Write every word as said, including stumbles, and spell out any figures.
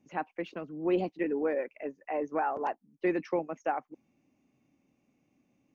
health professionals, we have to do the work as, as well, like do the trauma stuff.